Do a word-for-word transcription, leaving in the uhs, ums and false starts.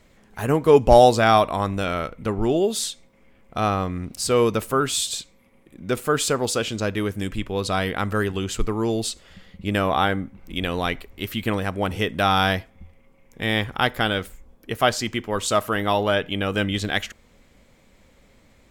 I don't go balls out on the the rules. Um, so the first the first several sessions I do with new people is I I'm very loose with the rules. You know, I'm you know like if you can only have one hit die, eh, I kind of if I see people are suffering, I'll let you know them use an extra.